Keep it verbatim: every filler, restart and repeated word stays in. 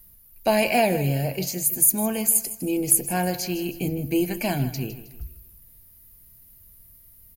By area, it is the smallest municipality in Beaver County.